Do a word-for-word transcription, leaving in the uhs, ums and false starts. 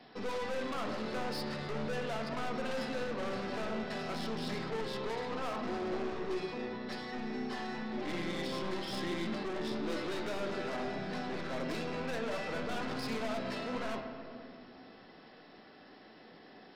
De mantas, donde las madres levantan a sus hijos con amor y sus hijos les regalan el jardín de la fragancia, una